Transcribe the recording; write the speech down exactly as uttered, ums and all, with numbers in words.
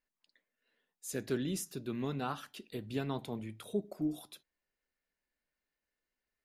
Cette liste de monarques est bien entendu trop courte